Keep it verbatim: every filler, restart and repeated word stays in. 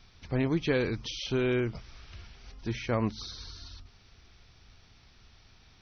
Panie wójcie, czy w tysiąc